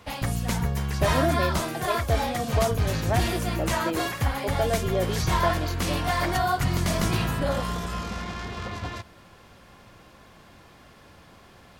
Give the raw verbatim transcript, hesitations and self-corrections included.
Segurament aquest tenia un vol més ràpid que el teu, o que l'havia vist de més prop.